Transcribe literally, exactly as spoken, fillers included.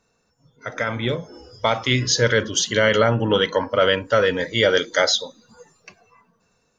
A cambio, Patty se reducirá el ángulo de compraventa de energía del caso.